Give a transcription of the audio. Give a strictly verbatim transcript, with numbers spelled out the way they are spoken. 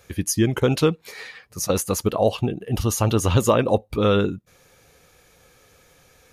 qualifizieren könnte. Das heißt, das wird auch eine interessante Sache sein, ob äh,